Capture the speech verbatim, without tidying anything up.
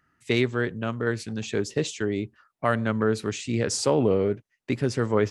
favorite numbers in the show's history are numbers where she has soloed because her voice